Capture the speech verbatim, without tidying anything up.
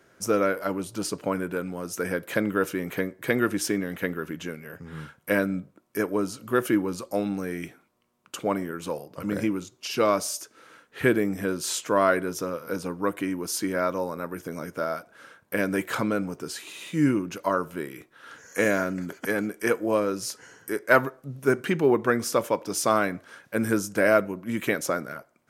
that I, I was disappointed in was they had Ken Griffey and Ken, Ken Griffey Senior and Ken Griffey Junior Mm-hmm. And it was, Griffey was only twenty years old. Okay. I mean, he was just hitting his stride as a, as a rookie with Seattle and everything like that. And they come in with this huge R V and, and it was, it, ever, the people would bring stuff up to sign and his dad would, you can't sign that.